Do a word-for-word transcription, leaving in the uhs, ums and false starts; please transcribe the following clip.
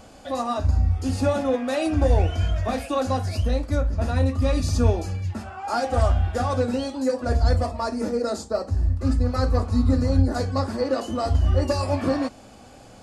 Hat. Ich höre nur Mainmo. Weißt du, an was ich denke? An eine Gay-Show. Alter, Garde legen, jo, bleibt einfach mal die Hater statt. Ich nehme einfach die Gelegenheit, mach Hater platt. Ey, warum bin ich...